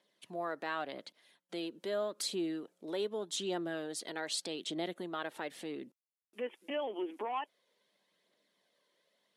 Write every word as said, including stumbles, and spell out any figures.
more about it. The bill to label G M Os in our state, genetically modified food. This bill was brought